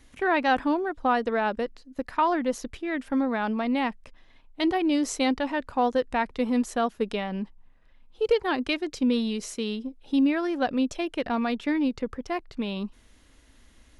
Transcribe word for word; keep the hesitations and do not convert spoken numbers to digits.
After I got home, replied the rabbit, the collar disappeared from around my neck, and I knew Santa had called it back to himself again. He did not give it to me, you see. He merely let me take it on my journey to protect me.